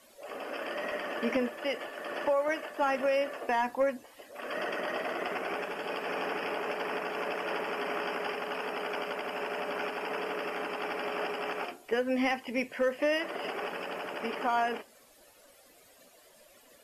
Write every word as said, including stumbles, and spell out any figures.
You can sit forward, sideways, backwards. Doesn't have to be perfect because